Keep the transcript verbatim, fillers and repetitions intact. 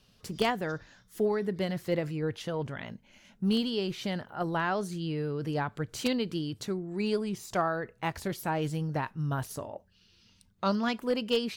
together for the benefit of your children. Mediation allows you the opportunity to really start exercising that muscle. Unlike litigation,